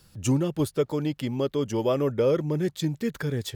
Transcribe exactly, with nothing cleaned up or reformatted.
જૂના પુસ્તકોની કિંમતો જોવાનો ડર મને ચિંતિત કરે છે.